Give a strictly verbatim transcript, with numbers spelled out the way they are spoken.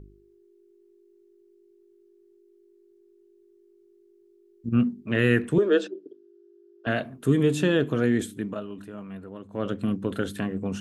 Mm, E tu invece, eh, tu invece cosa hai visto di bello ultimamente? Qualcosa che mi potresti anche consigliare?